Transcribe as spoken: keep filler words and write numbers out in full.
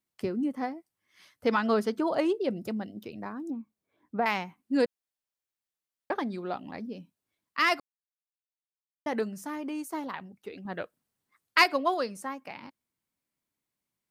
kiểu như thế. Thì mọi người sẽ chú ý giùm cho mình chuyện đó nha. Và người rất là nhiều lần là cái gì? Ai cũng là đừng sai đi sai lại một chuyện là được. Ai cũng có quyền sai cả.